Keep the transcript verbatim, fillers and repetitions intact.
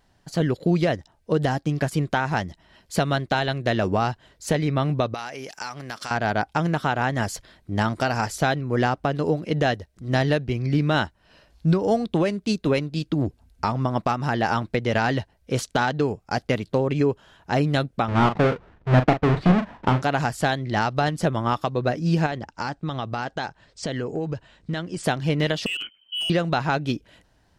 kasalukuyan o dating kasintahan, samantalang dalawa sa limang babae ang, nakarara, ang nakaranas ng karahasan mula pa noong edad na labing lima. Noong twenty twenty-two, ang mga pamahalaang federal, estado at teritoryo ay nagpangako na tapusin ang karahasan laban sa mga kababaihan at mga bata sa loob ng isang henerasyon bilang bahagi